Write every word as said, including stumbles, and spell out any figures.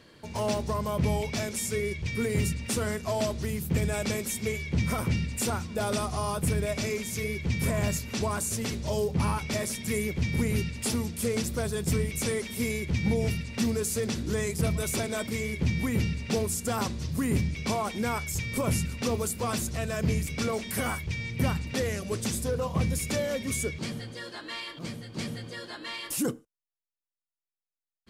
All Brahmabo M C, please turn all beef in a mince meat. Huh. Top dollar R to the A Z, cash Y C O I S D. We true kings, peasantry, take heed. Move unison, legs of the centipede. We won't stop, we hard knocks. Plus blowing spots, enemies blow cock. Goddamn, what you still don't understand? You should listen to the man, listen, listen to the man.